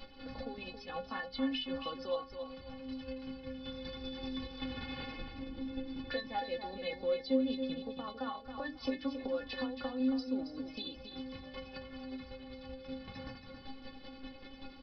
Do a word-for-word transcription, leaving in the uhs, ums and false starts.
呼吁强化军事合作。专家解读美国军力评估报告，关切中国超高音速武器。